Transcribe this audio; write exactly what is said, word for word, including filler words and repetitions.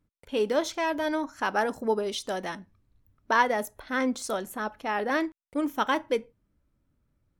پیداش کردن و خبر خوبو بهش دادن. بعد از پنج سال صبر کردن اون فقط به